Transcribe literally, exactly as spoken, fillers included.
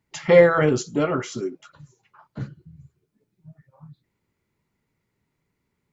tear his dinner suit.